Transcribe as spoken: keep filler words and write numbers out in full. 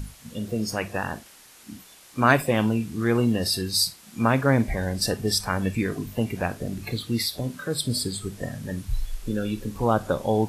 and things like that. My family really misses my grandparents at this time of year. We think about them because we spent Christmases with them. And, you know, you can pull out the old